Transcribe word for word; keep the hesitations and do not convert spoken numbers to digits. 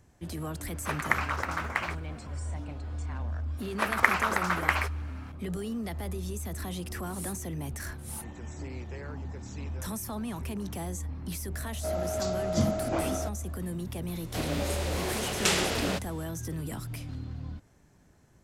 Du World Trade Center. Il est neuf heures quatorze à New York. Le Boeing n'a pas dévié sa trajectoire d'un seul mètre. Transformé en kamikaze, il se crache sur le symbole de la toute-puissance économique américaine, les prestigieux Twin Towers de New York.